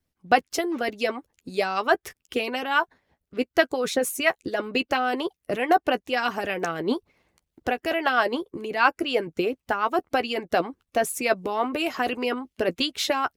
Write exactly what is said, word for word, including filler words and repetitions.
बच्चन् वर्यं यावत् केनरा वित्तकोषस्य लम्बितानि ऋणप्रत्याहरणानि प्रकरणानि निराक्रियन्ते तावत्पर्यन्तं तस्य बाम्बे हर्म्यं प्रतीक्षा